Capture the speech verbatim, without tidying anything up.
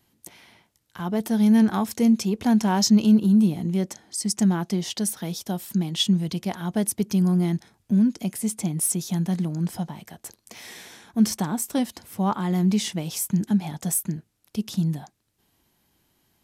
Arbeiterinnen auf den Teeplantagen in Indien wird systematisch das Recht auf menschenwürdige Arbeitsbedingungen und existenzsichernder Lohn verweigert. Und das trifft vor allem die Schwächsten am härtesten, die Kinder.